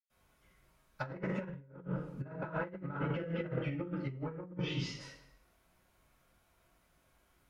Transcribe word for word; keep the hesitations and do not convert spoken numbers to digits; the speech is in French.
À l'extérieur, l'appareil marie quatre quarts du nôtre est moellon de schiste.